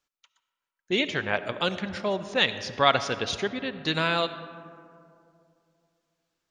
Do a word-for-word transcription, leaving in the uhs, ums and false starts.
The Internet of uncontrolled things brought us a distributed denial